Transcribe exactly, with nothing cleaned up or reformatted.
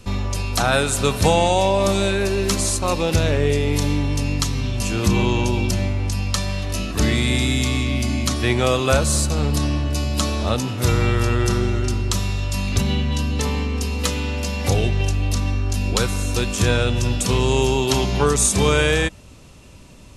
As the voice of an angel, breathing a lesson unheard, hope with the gentle persuasion.